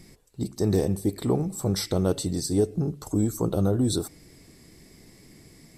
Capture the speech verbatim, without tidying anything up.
liegt in der Entwicklung von standardisierten Prüf- und Analyseverfahren.